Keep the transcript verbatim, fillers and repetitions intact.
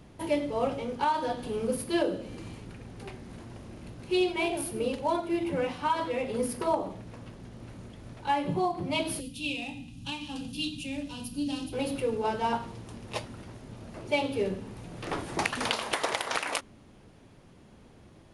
basketball and other things too. He makes me want to try harder in school. I hope next year I have a teacher as good as Mister Wada. Thank you.